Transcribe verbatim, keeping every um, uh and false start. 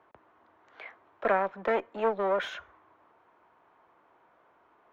правда и ложь.